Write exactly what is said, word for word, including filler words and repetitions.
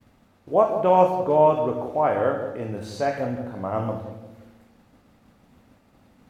What doth God require in the second commandment?